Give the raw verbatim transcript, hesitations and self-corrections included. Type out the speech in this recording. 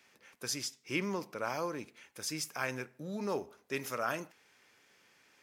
Das ist himmeltraurig. Das ist einer UNO, den Vereinten